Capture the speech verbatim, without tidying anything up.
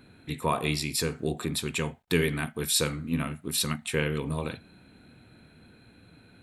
be quite easy to walk into a job doing that with some, you know, with some actuarial knowledge.